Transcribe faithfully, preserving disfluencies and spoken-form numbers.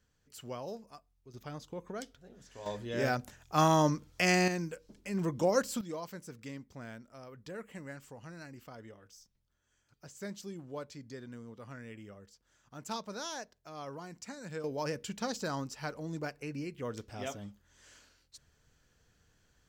twelve. Uh, was the final score correct? I think it was twelve, yeah. Yeah. Um, and in regards to the offensive game plan, uh, Derrick Henry ran for one hundred ninety-five yards. Essentially what he did in New England with one hundred eighty yards. On top of that, uh, Ryan Tannehill, while he had two touchdowns, had only about eighty-eight yards of passing. Yep.